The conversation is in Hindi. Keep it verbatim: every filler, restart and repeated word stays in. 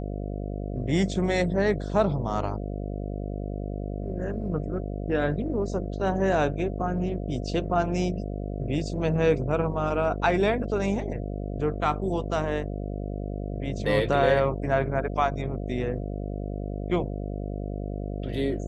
बीच में है घर हमारा। यार मतलब क्या ही हो सकता है, आगे पानी पीछे पानी, बीच में है घर हमारा। आइलैंड तो नहीं है जो टापू होता है, बीच में देख होता ले, है और किनारे किनारे पानी होती है? क्यों? तुझे